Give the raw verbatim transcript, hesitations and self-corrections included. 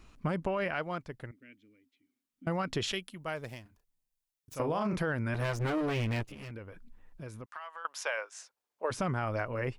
My boy, I want to congratulate you. I want to shake you by the hand. It's a long turn that has no lane at the end of it, as the proverb says, or somehow that way.